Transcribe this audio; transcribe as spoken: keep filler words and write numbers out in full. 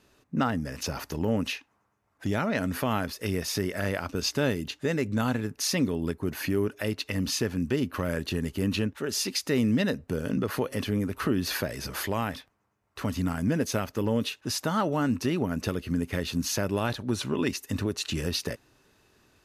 nine minutes after launch. The Ariane five's E S C A upper stage then ignited its single liquid-fueled H M seven B cryogenic engine for a sixteen minute burn before entering the cruise phase of flight. twenty-nine minutes after launch, the Star one D one telecommunications satellite was released into its geostation.